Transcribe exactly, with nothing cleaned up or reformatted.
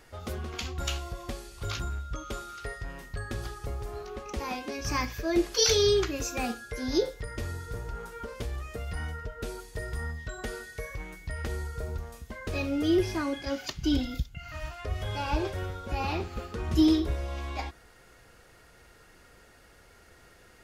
Tiger saffron tea, just like tea. Then new sound of tea. Then, then tea.